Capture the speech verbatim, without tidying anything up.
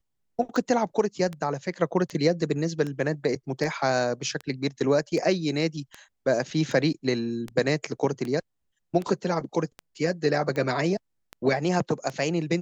ممكن تلعب كرة يد. على فكرة كرة اليد بالنسبة للبنات بقت متاحة بشكل كبير دلوقتي، أي نادي بقى فيه فريق للبنات لكرة اليد. ممكن تلعب كرة يد لعبة جماعية، ويعنيها بتبقى في عين البنت